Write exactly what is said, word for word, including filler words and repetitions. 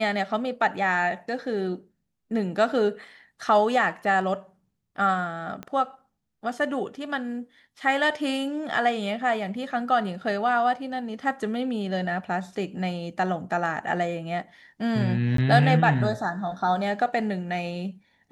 เนี่ยเนี่ยเขามีปรัชญาก็คือหนึ่งก็คือเขาอยากจะลดอ่าพวกวัสดุที่มันใช้แล้วทิ้งอะไรอย่างเงี้ยค่ะอย่างที่ครั้งก่อนหญิงเคยว่าว่าที่นั่นนี้แทบจะไม่มีเลยนะพลาสติกในตลงตลาดอะไรอย่างเงี้ยอืมอืแล้วในบัตรโดยสามรของเขาเนี่ยก็เป็นหนึ่งใน